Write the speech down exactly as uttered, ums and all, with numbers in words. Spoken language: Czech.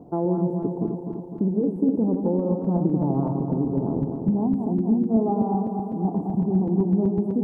auristiku. Kdesi toho pol roka bývala, ako to vyzeralo. Ja som zemrela na ostrove Dubnovici